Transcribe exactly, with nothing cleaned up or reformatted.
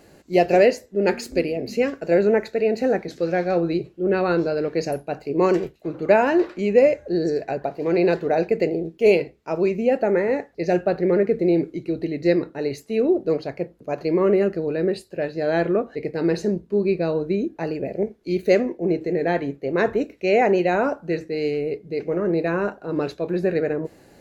i a través d'una experiència, a través d'una experiència en la que es podrà gaudir d'una banda de lo que és el patrimoni cultural i del patrimoni natural que tenim, que avui dia també és el patrimoni que tenim i que utilitzem a l'estiu, doncs aquest patrimoni el que volem és traslladar-lo i que també se'n pugui gaudir a l'hivern. I fem un itinerari temàtic que anirà des de, de bueno, anirà amb els pobles de Ribera.